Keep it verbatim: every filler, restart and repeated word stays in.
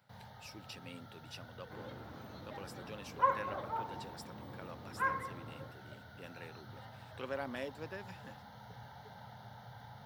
sul cemento, diciamo, dopo, dopo la stagione sulla terra battuta c'era stato un calo abbastanza evidente di, di Andrei Rublev. Troverà Medvedev?